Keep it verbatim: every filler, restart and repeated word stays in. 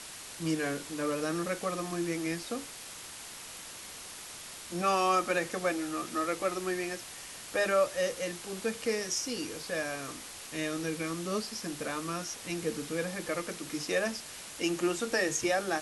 Mira, la verdad no recuerdo muy bien eso. No, pero es que bueno, no, no recuerdo muy bien eso. Pero eh, el punto es que sí, o sea, eh, Underground dos se centraba más en que tú tuvieras el carro que tú quisieras e incluso te decía las